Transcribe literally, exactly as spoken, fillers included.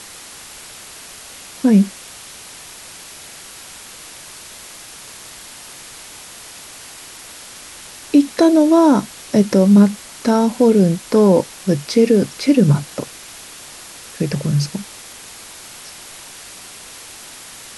はい。行ったのは、えっと、マッターホルンと、チェル、チェルマット。そういうところですか？